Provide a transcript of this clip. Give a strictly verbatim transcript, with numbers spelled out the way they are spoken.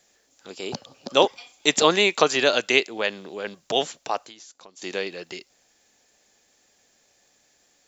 Okay. Nope. It's only considered a date when when both parties consider it a date.